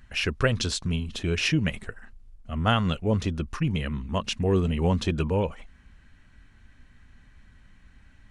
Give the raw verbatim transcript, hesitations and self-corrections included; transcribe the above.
She apprenticed me to a shoemaker, a man that wanted the premium much more than he wanted the boy.